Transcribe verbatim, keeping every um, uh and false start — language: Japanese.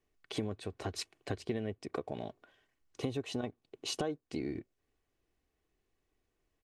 気持ちを断ち、断ち切れないっていうか、この、転職しな、したいっていう